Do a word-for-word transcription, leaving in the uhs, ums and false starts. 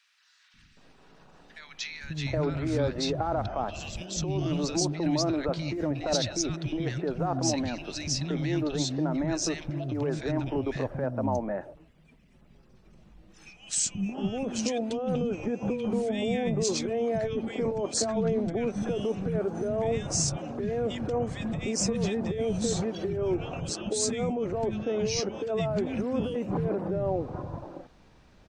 É o dia de Arafat. Todos os muçulmanos aspiram estar aqui, neste exato momento, seguindo os ensinamentos e o exemplo do profeta Maomé. Muçulmanos de todo o mundo, venham a este local em busca do perdão, bênção e providência de Deus. Oramos ao Senhor pela ajuda e perdão.